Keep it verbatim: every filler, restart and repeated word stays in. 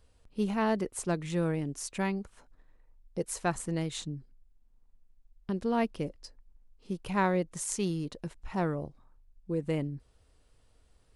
He had its luxuriant strength, its fascination. And like it, he carried the seed of peril within.